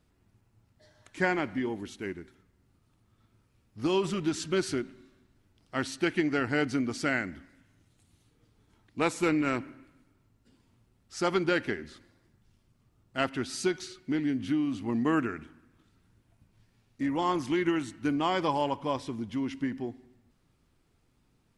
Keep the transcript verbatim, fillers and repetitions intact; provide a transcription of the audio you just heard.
cannot be overstated. Those who dismiss it are sticking their heads in the sand. Less than uh, seven decades after six million Jews were murdered, Iran's leaders deny the Holocaust of the Jewish people,